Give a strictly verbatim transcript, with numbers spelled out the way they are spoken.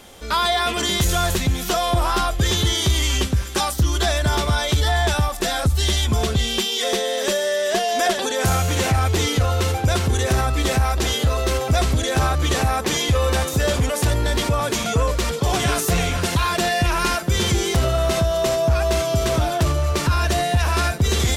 I am rejoicing so happily, cause today now my day of testimony. Yeah. Make we dey happy, dey happy, oh. Make we dey happy, dey happy, oh. Make we dey happy, dey happy, oh. Like say we don't send anybody, oh. Oh yeah, sing. I dey happy, oh. I dey happy,